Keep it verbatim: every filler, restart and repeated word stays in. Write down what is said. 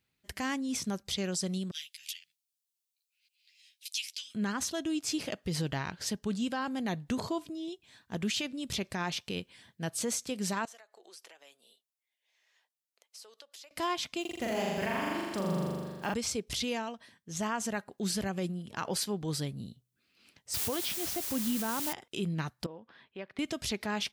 Setkání s nadpřirozeným lékařem. V těchto následujících epizodách se podíváme na duchovní a duševní překážky na cestě k zázraku uzdravení. Jsou to překážky, které brání tomu, aby si přijal zázrak uzdravení a osvobození. Společně se podíváme i na to, jak tyto překážky